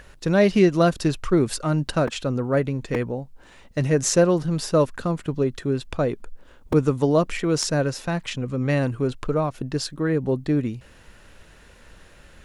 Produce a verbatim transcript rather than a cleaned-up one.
Tonight he had left his proofs untouched on the writing table, and had settled himself comfortably to his pipe, with the voluptuous satisfaction of a man who has put off a disagreeable duty.